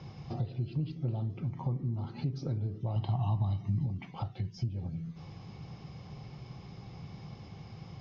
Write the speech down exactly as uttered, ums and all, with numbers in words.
rechtlich nicht belangt und konnten nach Kriegsende weiter arbeiten und praktizieren.